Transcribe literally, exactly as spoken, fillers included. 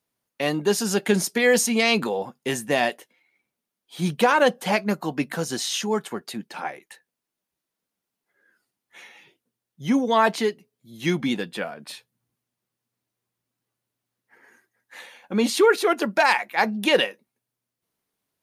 and this is a conspiracy angle, is that he got a technical because his shorts were too tight. You watch it, you be the judge. I mean, short shorts are back. I get it.